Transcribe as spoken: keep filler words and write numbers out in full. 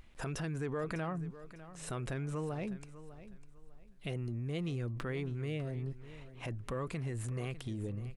Sometimes they broke an arm, sometimes a leg, and many a brave man had broken his neck even.